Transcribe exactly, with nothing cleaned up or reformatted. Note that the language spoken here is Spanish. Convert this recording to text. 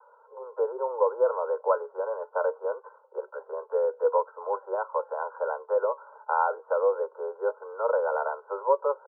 impedir un gobierno de coalición en esta región, y el presidente de Vox Murcia, José Ángel Antelo, ha avisado de que ellos no regalarán sus votos